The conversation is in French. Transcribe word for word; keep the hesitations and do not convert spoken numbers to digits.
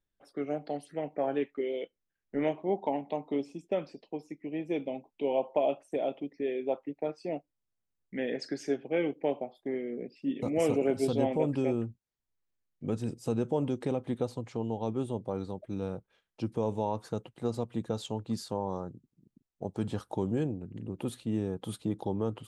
Parce que j'entends souvent parler que le MacBook en tant que système, c'est trop sécurisé, donc tu n'auras pas accès à toutes les applications. Mais est-ce que c'est vrai ou pas? Parce que si Ça, moi, ça, j'aurais ça besoin dépend d'accès. de, bah, c'est- ça dépend de quelle application tu en auras besoin. Par exemple, euh, tu peux avoir accès à toutes les applications qui sont, euh, on peut dire communes, de tout ce qui est, tout ce qui est commun, tout